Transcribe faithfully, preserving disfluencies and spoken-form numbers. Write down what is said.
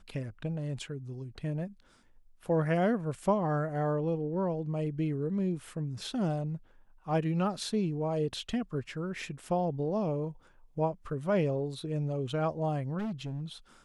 Captain," answered the lieutenant. "For however far our little world may be removed from the sun, I do not see why its temperature should fall below what prevails in those outlying regions